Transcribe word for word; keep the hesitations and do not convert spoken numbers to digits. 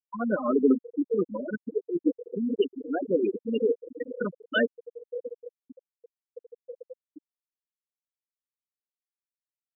പല ആളുകളും ഇപ്പോൾ മാനസിക